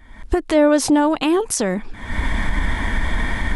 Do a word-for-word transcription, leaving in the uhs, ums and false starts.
But there was no answer.